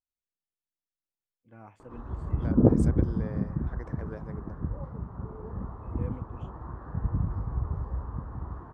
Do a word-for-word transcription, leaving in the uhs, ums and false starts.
ده على حساب البلاي لا، ستيشن. بحساب ال- الحاجات الحلوة اللي احنا جبناها. اللي هي من الكشك.